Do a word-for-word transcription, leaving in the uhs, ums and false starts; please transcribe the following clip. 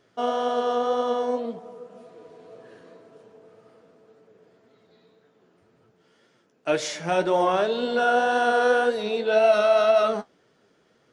أشهد أن لا إله